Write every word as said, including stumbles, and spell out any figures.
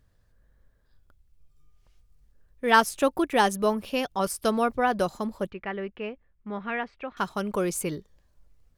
ৰাষ্ট্ৰকূট ৰাজবংশে অষ্টমৰ পৰা দশম শতিকালৈকে মহাৰাষ্ট্ৰ শাসন কৰিছিল।